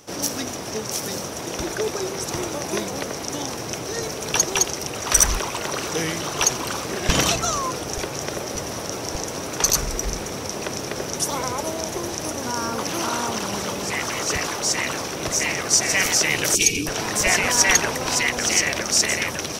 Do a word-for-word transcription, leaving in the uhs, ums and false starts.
Sandal, sandal, sandal, sandal, sandal, sandal, sandal, sandal.